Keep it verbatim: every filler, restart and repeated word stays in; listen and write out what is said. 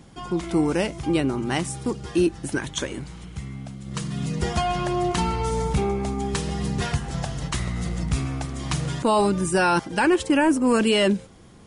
kulture, njenom mestu i značaju. Povod za današnji razgovor je